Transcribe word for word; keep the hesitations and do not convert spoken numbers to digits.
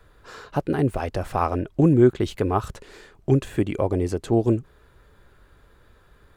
hatten ein Weiterfahren unmöglich gemacht und für die Organisatoren